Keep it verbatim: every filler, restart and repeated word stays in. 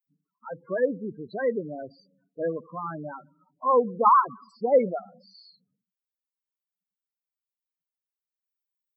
I praise you for saving us. They were crying out, oh God, save us.